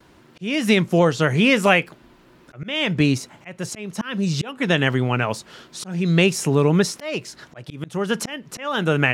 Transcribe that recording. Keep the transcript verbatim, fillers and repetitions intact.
He is the enforcer. He is like a man beast. At the same time, he's younger than everyone else, so he makes little mistakes, like even towards the ten tail end of the match.